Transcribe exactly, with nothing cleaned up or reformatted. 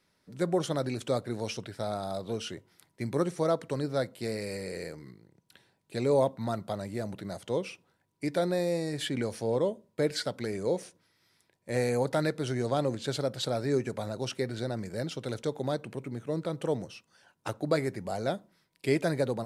δεν μπορούσα να αντιληφθώ ακριβώς ότι θα δώσει. Την πρώτη φορά που τον είδα και, και λέω Upman, Παναγία μου, τι είναι αυτός, ήταν σε Λεωφόρο, πέρσι στα play-off, ε, όταν έπαιζε ο Γιοβάνοβιτς τέσσερα τέσσερα δύο και ο Παναθηναϊκός κέρδιζε ένα μηδέν. Στο τελευταίο κομμάτι του πρώτου ημιχρόνου ήταν τρόμος. Ακούμπαγε την μπάλα και ήταν για τον